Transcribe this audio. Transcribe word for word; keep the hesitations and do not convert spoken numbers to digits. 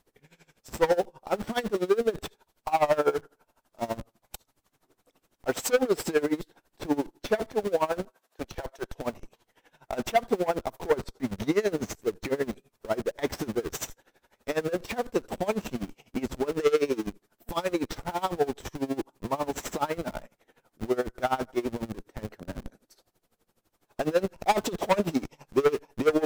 So I'm trying to limit our uh, our sermon series to chapter one to chapter twenty. Uh, chapter one, of course, begins the journey, right, the Exodus. And then chapter twenty is when they finally travel to Mount Sinai, where God gave them the Ten Commandments. And then after twenty, they, they will